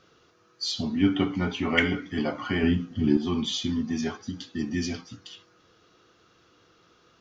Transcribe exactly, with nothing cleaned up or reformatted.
Son biotope naturel est la prairie, les zones semi-désertiques et désertiques.